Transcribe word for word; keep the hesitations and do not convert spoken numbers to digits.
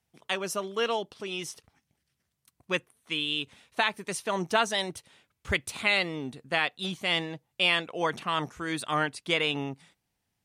I was a little pleased with the fact that this film doesn't pretend that Ethan and or Tom Cruise aren't getting